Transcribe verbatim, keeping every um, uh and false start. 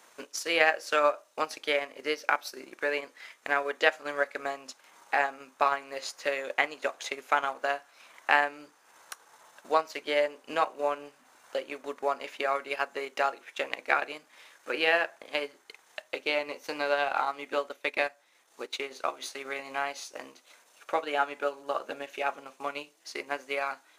So yeah, so once again, it is absolutely brilliant, and I would definitely recommend um, buying this to any Doctor Who fan out there. Um, once again, not one that you would want if you already had the Dalek Progenitor Guardian, but yeah, it, again, it's another army builder figure, which is obviously really nice, and you probably army build a lot of them if you have enough money, seeing as they are